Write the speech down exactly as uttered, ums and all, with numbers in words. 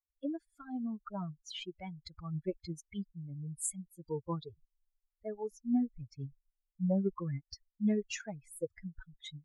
In the final glance she bent upon Victor's beaten and insensible body, there was no pity, no regret, no trace of compunction.